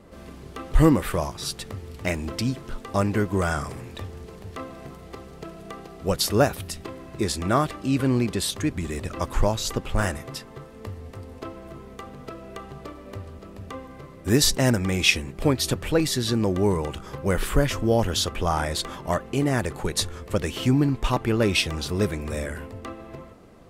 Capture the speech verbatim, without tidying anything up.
permafrost, and deep underground. What's left is not evenly distributed across the planet. This animation points to places in the world where fresh water supplies are inadequate for the human populations living there.